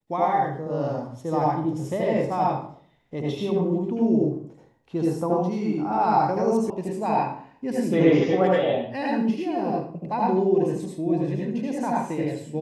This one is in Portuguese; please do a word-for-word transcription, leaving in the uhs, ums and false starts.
quarta, sei lá, quinta série, sabe? É, tinha muito questão de, ah, aquelas pesquisar. E assim, é, não tinha computadores, essas coisas, a gente não tinha esse acesso,